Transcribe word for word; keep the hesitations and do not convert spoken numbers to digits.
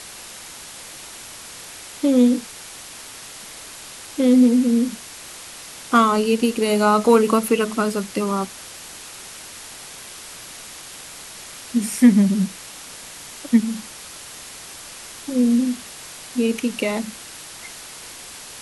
हम्म हम्म हम्म हम्म। हाँ ये ठीक रहेगा, कोल्ड कॉफी रखवा सकते हो आप। हम्म, ये ठीक है।